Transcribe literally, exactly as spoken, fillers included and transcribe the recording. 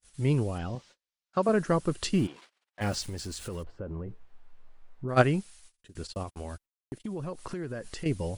Meanwhile, how about a drop of tea? Asked Missus Phillips suddenly. Roddy, to the sophomore, if you will help clear that table,